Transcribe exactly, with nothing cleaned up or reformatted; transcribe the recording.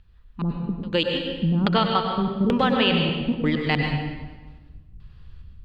மக்கள் தொகையில் நாகா மக்கள் பெரும்பான்மையினர் உள்ளனர்.